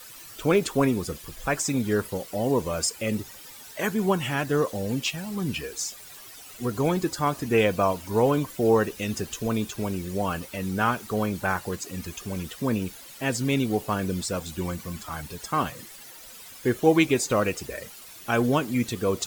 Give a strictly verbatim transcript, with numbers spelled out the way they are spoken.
twenty twenty was a perplexing year for all of us, and everyone had their own challenges. We're going to talk today about growing forward into twenty twenty-one and not going backwards into twenty twenty, as many will find themselves doing from time to time. Before we get started today, I want you to go to